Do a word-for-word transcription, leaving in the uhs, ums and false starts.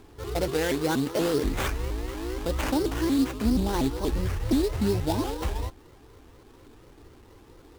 at a very young age. But sometimes in life what you think you want